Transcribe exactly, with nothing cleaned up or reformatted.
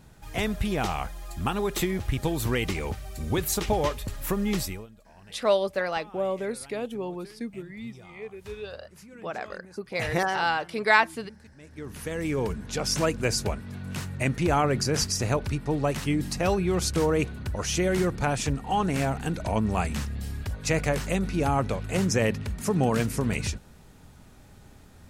M P R, Manawatu People's Radio, with support from New Zealand. Trolls that are like, well, their schedule was super easy. Whatever. Who cares? Uh, congrats to the... Make your very own, just like this one. M P R exists to help people like you tell your story or share your passion on air and online. Check out m p r dot n z for more information.